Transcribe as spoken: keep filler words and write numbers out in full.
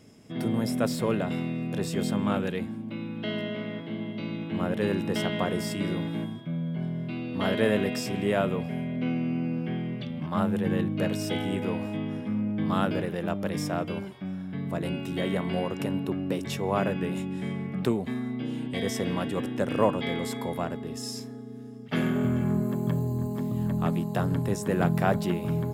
Tú no estás sola, preciosa madre, madre del desaparecido, madre del exiliado, madre del perseguido, madre del apresado, valentía y amor que en tu pecho arde. Tú eres el mayor terror de los cobardes. Habitantes de la calle,